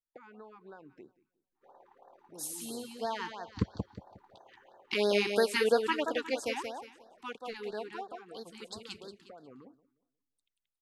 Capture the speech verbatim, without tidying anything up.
hispanohablante. Ciudad. Eh, pues Europa no creo que sea, porque Europa es muy chiquito.